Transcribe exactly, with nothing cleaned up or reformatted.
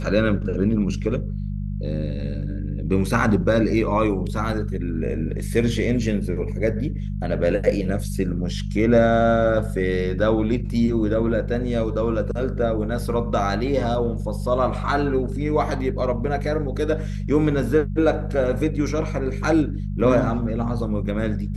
خلينا متخيلين المشكله آه، بمساعده بقى الاي اي ومساعده السيرش انجنز والحاجات دي، انا بلاقي نفس المشكله في دولتي ودوله تانية ودوله ثالثه، وناس رد عليها ومفصله الحل، وفي واحد يبقى ربنا كرمه كده يوم منزل لك فيديو شرح للحل، اللي هو يا عم ايه العظمه والجمال دي.